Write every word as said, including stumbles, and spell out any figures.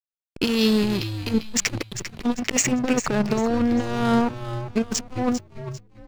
Y, y es que estamos involucrando una, un